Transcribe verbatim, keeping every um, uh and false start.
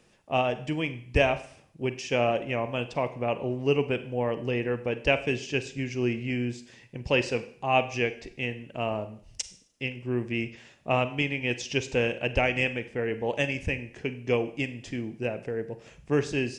uh, doing def, which uh, you know I'm going to talk about a little bit more later, but def is just usually used in place of object in um, in Groovy, uh, meaning it's just a, a dynamic variable. Anything could go into that variable versus